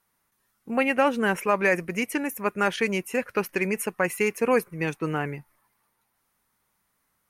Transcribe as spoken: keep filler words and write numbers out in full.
Мы не должны ослаблять бдительность в отношении тех, кто стремится посеять рознь между нами.